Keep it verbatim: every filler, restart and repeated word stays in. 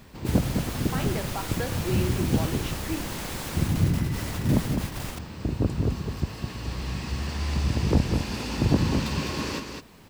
Find the fastest way to Wallich Street.